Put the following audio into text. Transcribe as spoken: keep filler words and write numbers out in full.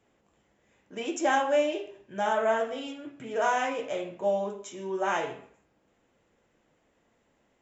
Li Jiawei, Naraina Pillai and Goh Chiew Lye